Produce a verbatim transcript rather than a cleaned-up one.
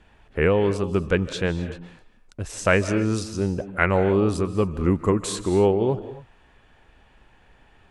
Tales of the bench and assizes and annals of the Bluecoat School.